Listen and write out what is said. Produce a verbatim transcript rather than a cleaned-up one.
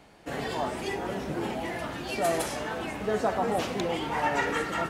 So there's like a whole field there.